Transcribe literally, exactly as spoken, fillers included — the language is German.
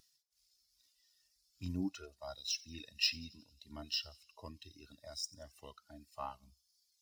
Minute war das Spiel entschieden und die Mannschaft konnte ihren ersten Erfolg einfahren.